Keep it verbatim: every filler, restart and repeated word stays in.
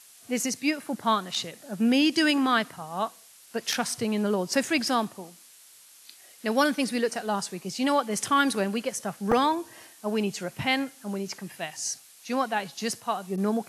there's this beautiful partnership of me doing my part, but trusting in the Lord. So, for example, you know, one of the things we looked at last week is, you know what, there's times when we get stuff wrong and we need to repent and we need to confess. Do you know what? That is just part of your normal